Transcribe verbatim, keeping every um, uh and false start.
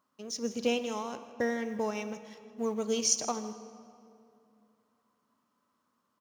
Things with Daniel Barenboim were released on